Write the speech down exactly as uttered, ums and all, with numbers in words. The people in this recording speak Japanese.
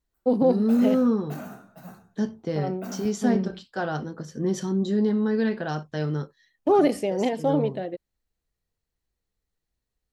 う思って。ーん。だってあの、小さいうん。時からなんかさね、さんじゅうねんまえぐらいからあったようなそう感じですですよね。そうみけど、たいです。